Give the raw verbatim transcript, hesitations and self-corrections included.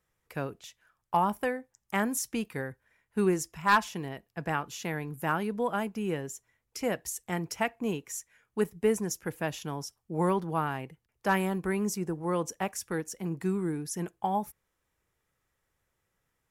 coach, author, and speaker who is passionate about sharing valuable ideas, tips, and techniques with business professionals worldwide. Diane brings you the world's experts and gurus in all